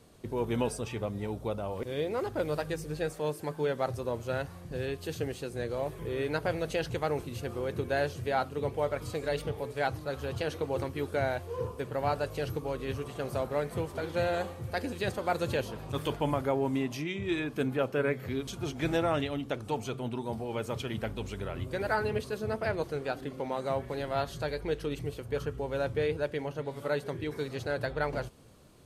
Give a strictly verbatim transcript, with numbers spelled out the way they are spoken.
Połowie mocno się wam nie układało. No na pewno takie zwycięstwo smakuje bardzo dobrze. Cieszymy się z niego. Na pewno ciężkie warunki dzisiaj były. Tu deszcz, wiatr. Drugą połowę praktycznie graliśmy pod wiatr, także ciężko było tą piłkę wyprowadzać, ciężko było gdzieś rzucić ją za obrońców, także takie zwycięstwo bardzo cieszy. No to pomagało Miedzi, ten wiaterek, czy też generalnie oni tak dobrze tą drugą połowę zaczęli i tak dobrze grali? Generalnie myślę, że na pewno ten wiatr im pomagał, ponieważ tak jak my czuliśmy się w pierwszej połowie lepiej, lepiej można było wyprowadzić tą piłkę gdzieś nawet jak bramkarz